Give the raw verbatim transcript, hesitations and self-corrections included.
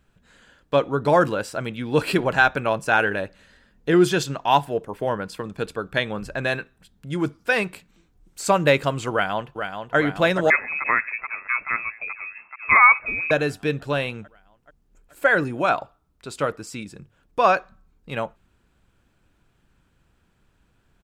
But regardless, I mean, you look at what happened on Saturday. It was just an awful performance from the Pittsburgh Penguins. And then you would think Sunday comes around. Round. Are you playing the that has been playing fairly well to start the season? But, you know,